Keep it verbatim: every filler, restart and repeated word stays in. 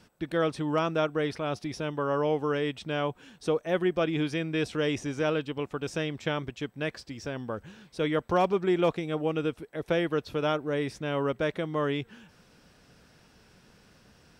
The girls who ran that race last December are over age now, so everybody who's in this race is eligible for the same championship next December. So you're probably looking at one of the f favourites for that race now, Rebecca Murray.